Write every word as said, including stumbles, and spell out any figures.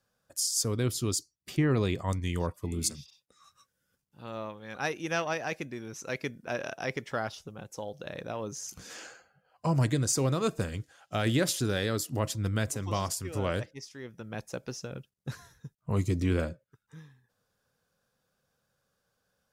So this was purely on New York-Palooza. Oh man, I you know I, I could do this. I could I, I could trash the Mets all day. That was. Oh my goodness! So another thing, uh, yesterday I was watching the Mets in Boston play. A history of the Mets episode. Oh, we could do that.